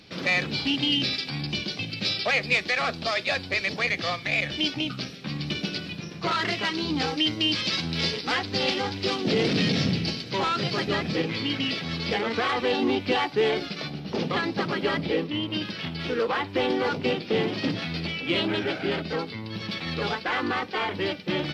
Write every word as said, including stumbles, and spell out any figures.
Pues mientras coyote me puede comer. Corre camino, es más veloz que un tren. Pobre coyote, ya no sabe ni qué hacer. Tonto coyote, tú lo vas a enloquecer. Y en el desierto lo vas a matar de sed.